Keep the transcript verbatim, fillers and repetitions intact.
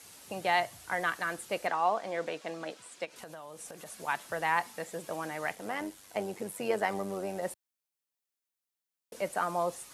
can get are not nonstick at all, and your bacon might stick to those, so just watch for that. This is the one I recommend. And you can see as I'm removing this, it's almost